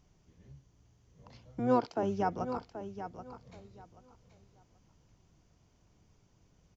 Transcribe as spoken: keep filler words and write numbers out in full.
мертвое яблоко